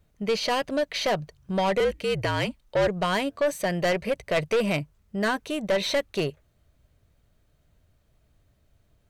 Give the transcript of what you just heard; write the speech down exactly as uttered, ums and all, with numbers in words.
दिशात्मक शब्द मॉडल के दाएं और बाएं को संदर्भित करते हैं, न कि दर्शक के।